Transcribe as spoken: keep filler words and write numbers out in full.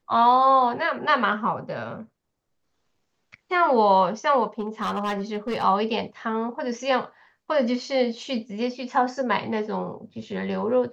哦，那那蛮好的。像我像我平常的话，就是会熬一点汤，或者是要或者就是去直接去超市买那种就是牛肉